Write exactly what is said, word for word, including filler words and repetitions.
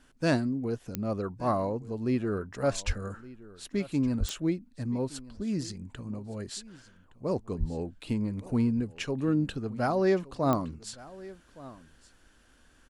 Then, with another bow, the leader addressed her, speaking in a sweet and most pleasing tone of voice. "Welcome, O King and Queen of Children, to the Valley of Clowns."